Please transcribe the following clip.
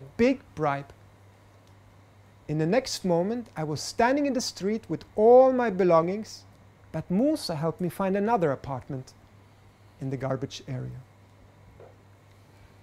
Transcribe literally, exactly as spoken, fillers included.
big bribe. In the next moment, I was standing in the street with all my belongings, but Musa helped me find another apartment in the garbage area.